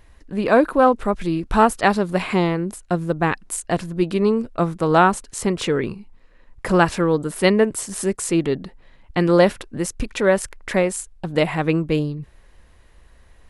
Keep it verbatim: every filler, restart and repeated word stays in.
The Oakwell property passed out of the hands of the Batts at the beginning of the last century. Collateral descendants succeeded, and left this picturesque trace of their having been.